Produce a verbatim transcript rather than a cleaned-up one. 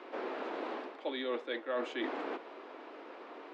polyurethane ground sheet.